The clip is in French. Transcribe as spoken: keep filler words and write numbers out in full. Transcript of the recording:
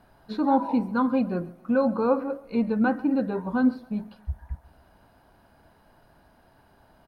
Il est le second fils d'Henri de Głogów et de Mathilde de Brunswick.